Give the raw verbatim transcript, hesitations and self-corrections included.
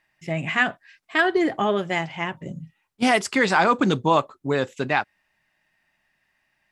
How, how did all of that happen? Yeah, it's curious. I opened the book with the that.